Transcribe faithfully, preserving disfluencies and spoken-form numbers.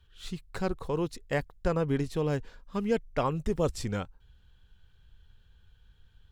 শিক্ষার খরচ একটানা বেড়ে চলায় আমি আর টানতে পারছি না।